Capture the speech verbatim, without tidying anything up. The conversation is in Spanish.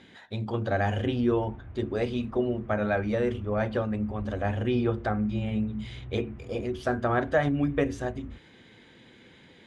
Encontrarás río, te puedes ir como para la vía de Riohacha, donde encontrarás ríos también. Eh, eh, Santa Marta es muy versátil